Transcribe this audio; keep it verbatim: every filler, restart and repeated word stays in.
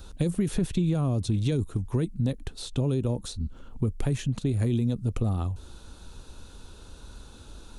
Every fifty yards a yoke of great-necked, stolid oxen were patiently hailing at the plough.